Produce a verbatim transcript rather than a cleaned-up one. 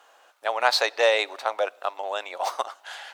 Now, when I say day, we're talking about a millennial.